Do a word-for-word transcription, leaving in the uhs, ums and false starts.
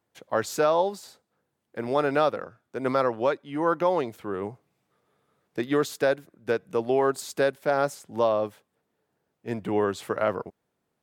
ourselves and one another, that no matter what you are going through, that your stead, that the Lord's steadfast love endures forever.